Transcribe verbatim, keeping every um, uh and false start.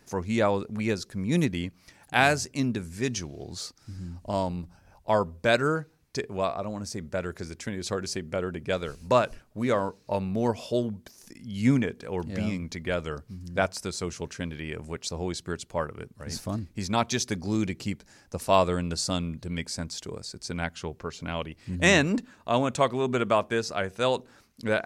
for he, we as community, as individuals, mm-hmm. um, are better. To, well, I don't want to say better because the Trinity is hard to say better together, but we are a more whole unit or yeah. being together. Mm-hmm. That's the social Trinity of which the Holy Spirit's part of it, right? It's fun. He's not just a glue to keep the Father and the Son to make sense to us. It's an actual personality. Mm-hmm. And I want to talk a little bit about this. I felt that